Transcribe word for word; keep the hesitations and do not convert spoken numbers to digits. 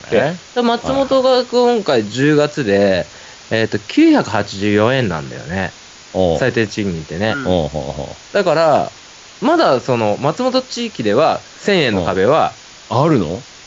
ね、松本が今回じゅうがつで、えー、ときゅうひゃくはちじゅうよんえんなんだよね、最低賃金ってね、うん、だからまだその松本地域ではせんえんの壁はあるの